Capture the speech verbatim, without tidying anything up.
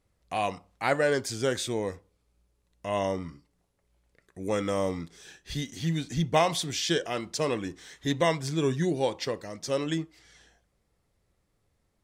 Um, I ran into Zexor um, when um, he he was he bombed some shit on Tunnelly. He bombed this little U-Haul truck on Tunnelly.